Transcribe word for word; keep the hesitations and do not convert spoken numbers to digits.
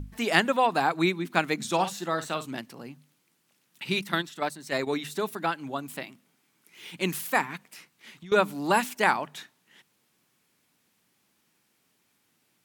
At the end of all that, we, we've kind of exhausted ourselves mentally. He turns to us and says, well, you've still forgotten one thing. In fact, you have left out